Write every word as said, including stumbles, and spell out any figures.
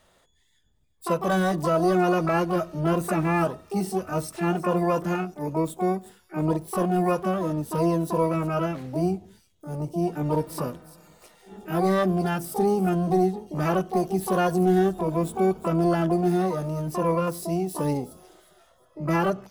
सत्रह है जालियांवाला बाग नरसंहार किस स्थान पर हुआ था? तो दोस्तों अमृतसर में हुआ था, यानी सही आंसर होगा हमारा बी यानी कि अमृतसर। आगे है मीनाक्षी मंदिर भारत के किस राज्य में है? तो दोस्तों तमिलनाडु में है, यानी आंसर होगा सी सही। भारत